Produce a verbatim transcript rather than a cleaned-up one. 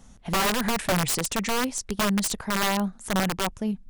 "Have you ever heard from your sister, Joyce?" began Mister Carlyle, somewhat abruptly.